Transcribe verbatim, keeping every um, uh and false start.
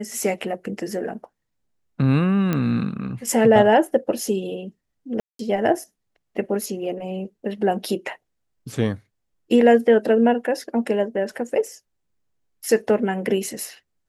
necesidad que la pintes de blanco. Mm, O sea, la va- das de por sí, las selladas, de por sí viene pues blanquita. sí. Y las de otras marcas, aunque las veas cafés, se tornan grises.